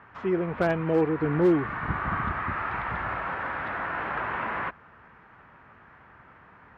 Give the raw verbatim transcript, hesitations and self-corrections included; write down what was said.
ceiling fan motor to move.